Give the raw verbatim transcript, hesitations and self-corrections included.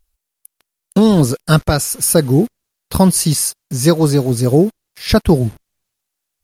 onze impasse Sagot, trente-six, zéro zéro zéro, Châteauroux